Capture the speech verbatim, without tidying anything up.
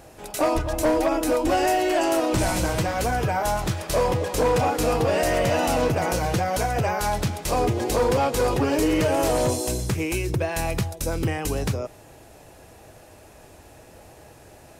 Oh, oh, walk away, oh, la la la la la. Oh, oh, walk away, oh, la la la la la. Oh, oh, walk away, oh. He's back, the man with a